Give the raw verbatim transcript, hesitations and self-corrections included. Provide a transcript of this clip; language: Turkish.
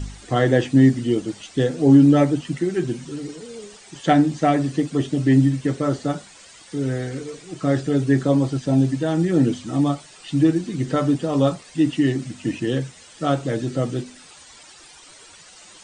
paylaşmayı biliyorduk. İşte oyunlarda çünkü öyledir. Sen sadece tek başına bencillik yaparsan e, karşı taraf zevk almasa senle bir daha niye oynasın? Ama şimdi öyle değil ki, tableti alan geçiyor bir köşeye, saatlerce tablet